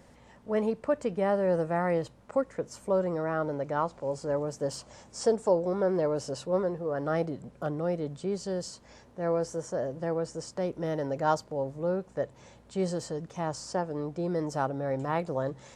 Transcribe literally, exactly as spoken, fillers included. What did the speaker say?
When he put together the various portraits floating around in the Gospels, there was this sinful woman, there was this woman who anointed, anointed Jesus, there was, this, uh, there was the statement in the Gospel of Luke that Jesus had cast seven demons out of Mary Magdalene.